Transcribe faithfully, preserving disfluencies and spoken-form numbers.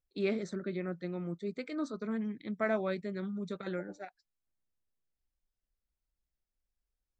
Y es eso lo que yo no tengo mucho. Viste que nosotros en, en Paraguay tenemos mucho calor, o sea,